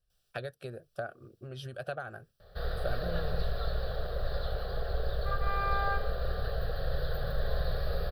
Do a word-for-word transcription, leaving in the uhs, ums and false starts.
حاجات كده، فمش بيبقى تبعنا، فاهمة؟